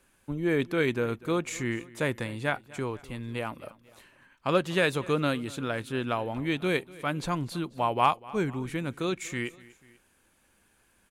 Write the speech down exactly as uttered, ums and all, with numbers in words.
乐队的歌曲《再等一下就天亮了》。好了，接下来一首歌呢，也是来自老王乐队翻唱自娃娃魏如萱的歌曲。